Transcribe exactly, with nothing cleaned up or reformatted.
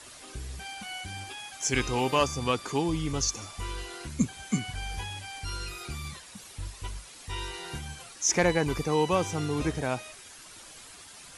するとおばあさんはこう言いました。力が抜けたおばあさんの腕から